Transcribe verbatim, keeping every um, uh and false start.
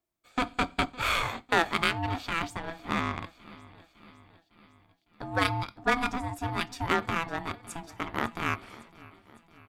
uh, and I'm going to share some of uh, one, one that doesn't seem like too bad, one that seems kind of out there.